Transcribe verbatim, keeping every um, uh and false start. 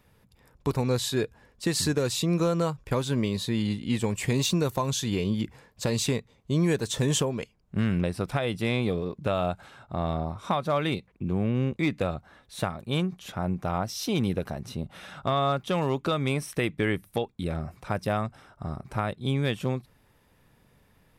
不同的是，这次的新歌呢，朴志敏是以一种全新的方式演绎，展现音乐的成熟美。嗯，没错，他已经有的呃号召力、浓郁的嗓音，传达细腻的感情。呃，正如歌名 Stay Beautiful 一样，他将啊、呃，他音乐中